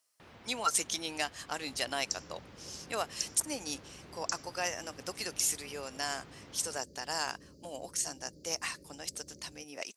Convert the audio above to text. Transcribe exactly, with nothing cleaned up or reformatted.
にも責任があるんじゃないかと。要は常にこう憧れ、なんかドキドキするような人だったら、もう奥さんだって、あ、この人のためにはい